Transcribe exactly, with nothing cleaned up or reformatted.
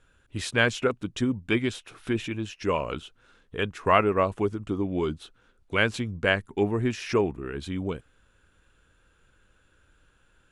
He snatched up the two biggest fish in his jaws and trotted off with them to the woods, glancing back over his shoulder as he went.